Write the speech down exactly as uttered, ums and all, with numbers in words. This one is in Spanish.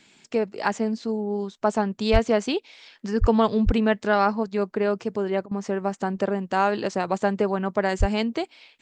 que hacen sus pasantías y así. Entonces, como un primer trabajo, yo creo que podría como ser bastante rentable, o sea, bastante bueno para esa gente.